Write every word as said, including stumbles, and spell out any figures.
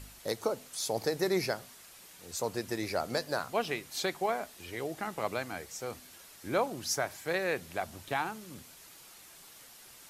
Écoute, ils sont intelligents. Ils sont intelligents. Maintenant... Moi, j'ai, tu sais quoi? J'ai aucun problème avec ça. Là où ça fait de la boucane,